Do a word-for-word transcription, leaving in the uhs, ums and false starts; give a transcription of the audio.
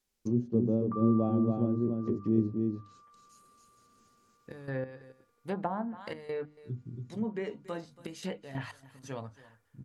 Rus'ta da bunu vermesi bence etkileyici. Ee, ve ben e, bunu be, be, beşe, eh, konuşamadım.